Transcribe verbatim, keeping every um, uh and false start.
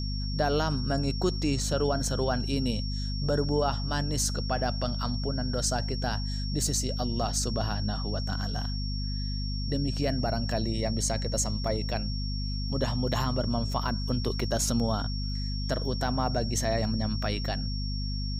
dalam mengikuti seruan-seruan ini berbuah manis kepada pengampunan dosa kita di sisi Allah Subhanahu wa Ta'ala. Demikian barangkali yang bisa kita sampaikan. Mudah-mudahan bermanfaat untuk kita semua, terutama bagi saya yang menyampaikan.